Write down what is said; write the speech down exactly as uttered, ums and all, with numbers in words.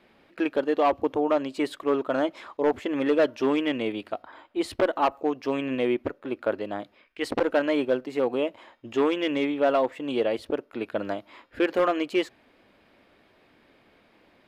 Click करते तो आपको थोड़ा नीचे स्क्रॉल करना है और ऑप्शन मिलेगा ज्वाइन नेवी का। इस पर आपको ज्वाइन नेवी पर क्लिक कर देना है। किस पर करना है, ये गलती से हो गया है, ज्वाइन नेवी वाला ऑप्शन ये रहा, इस पर क्लिक करना है। फिर थोड़ा नीचे